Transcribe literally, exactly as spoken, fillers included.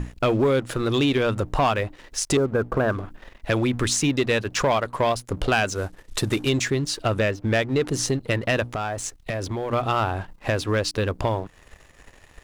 A word from the leader of the party stilled their clamor, and we proceeded at a trot across the plaza to the entrance of as magnificent an edifice as mortal eye has rested upon.